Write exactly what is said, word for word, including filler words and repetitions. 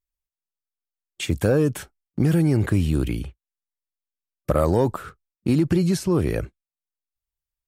Читает Мироненко Юрий. Пролог или предисловие?